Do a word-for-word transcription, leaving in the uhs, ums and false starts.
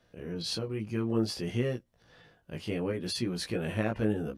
There's so many good ones to hit. I can't wait to see what's going to happen in the